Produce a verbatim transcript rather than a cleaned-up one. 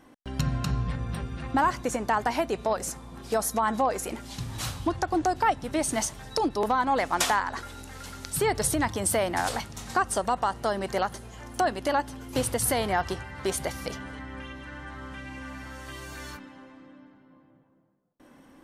Mä lähtisin täältä heti pois, jos vaan voisin. Mutta kun toi kaikki business tuntuu vaan olevan täällä. Sijoitu sinäkin Seinäjoelle. Katso vapaat toimitilat. toimitilat piste seinäjoki piste fi